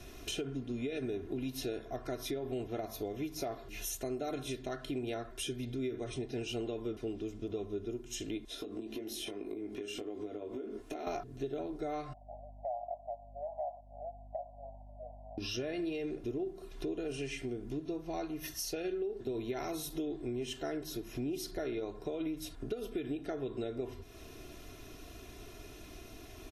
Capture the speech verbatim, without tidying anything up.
Przebudujemy ulicę Akacjową w Racławicach w standardzie takim, jak przewiduje właśnie ten Rządowy Fundusz Budowy Dróg, czyli z chodnikiem, z ściągiem pieszo-rowerowym. Ta droga dłużeniem dróg, które żeśmy budowali w celu dojazdu mieszkańców Niska i okolic do zbiornika wodnego.